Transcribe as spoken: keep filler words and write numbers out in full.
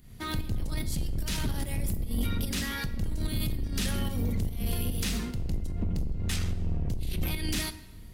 When she caught her sneaking out the window pane, and